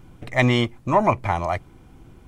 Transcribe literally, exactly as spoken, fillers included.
any normal panel. I